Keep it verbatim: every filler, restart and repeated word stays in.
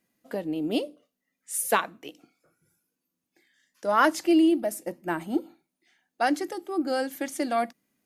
करने में साथ दें। तो आज के लिए बस इतना ही। पंचतत्व गर्ल फिर से लौट